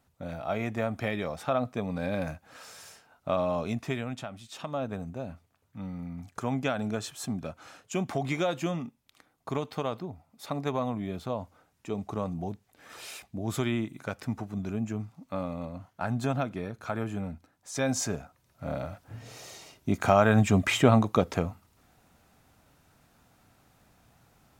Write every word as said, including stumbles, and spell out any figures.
네, 아이에 대한 배려, 사랑 때문에 어, 인테리어는 잠시 참아야 되는데 음, 그런 게 아닌가 싶습니다. 좀 보기가 좀 그렇더라도 상대방을 위해서 좀 그런 모, 모서리 같은 부분들은 좀 어, 안전하게 가려주는 센스, 어, 이 가을에는 좀 필요한 것 같아요.